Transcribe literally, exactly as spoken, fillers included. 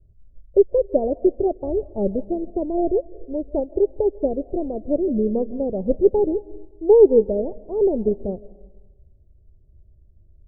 ଏକ ଚଳଚ୍ଚିତ୍ର ପାଇଁ ଅଡିସନ୍ ସମୟରେ ମୁଁ ସମ୍ପୃକ୍ତ ଚରିତ୍ର ମଧ୍ୟରେ ନିମଗ୍ନ ରହୁଥିବାରୁ ମୋ ହୃଦୟ ଆନନ୍ଦିତ।